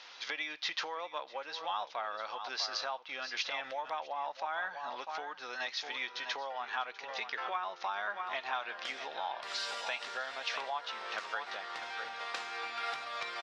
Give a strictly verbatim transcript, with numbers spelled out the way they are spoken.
video tutorial about what is wildfire. I hope this has helped you understand more about wildfire, and I look forward to the next video tutorial on how to configure wildfire and how to view the logs. Thank you very much for watching. Have a great day.